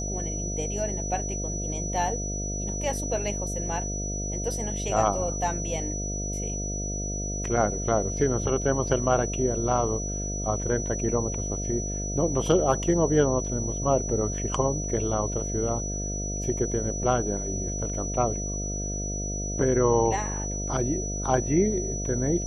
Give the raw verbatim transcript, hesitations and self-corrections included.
como en el interior, en la parte continental, y nos queda súper lejos el mar, entonces no llega Ah, todo tan bien. Sí. claro, claro. Sí, nosotros tenemos el mar aquí al lado, a treinta kilómetros o así. No, nosotros, aquí en Oviedo no tenemos mar, pero en Gijón, que es la otra ciudad, sí que tiene playa y está el Cantábrico. Pero Claro. allí, allí tenéis